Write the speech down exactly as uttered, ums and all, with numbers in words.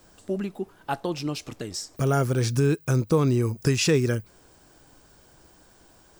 público a todos nós pertence. Palavras de António Teixeira.